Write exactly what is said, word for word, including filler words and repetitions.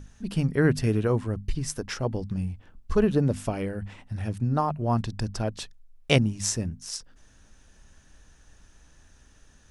I became irritated over a piece that troubled me, put it in the fire, and have not wanted to touch any since.